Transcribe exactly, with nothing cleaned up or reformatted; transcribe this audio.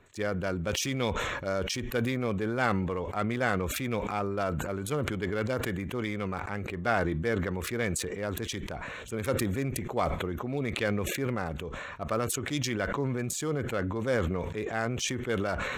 dal bacino eh, cittadino del Lambro a Milano fino alla, alle zone più degradate di Torino, ma anche Bari, Bergamo, Firenze e altre città. Sono infatti ventiquattro i comuni che hanno firmato a Palazzo Chigi la convenzione tra governo e ANCI per la